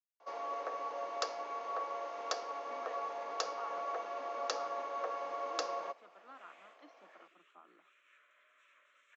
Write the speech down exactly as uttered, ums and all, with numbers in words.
per la rana e sopra la farfalla.